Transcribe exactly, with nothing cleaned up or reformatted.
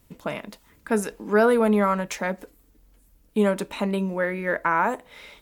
planned. Because really when you're on a trip, you know, depending where you're at,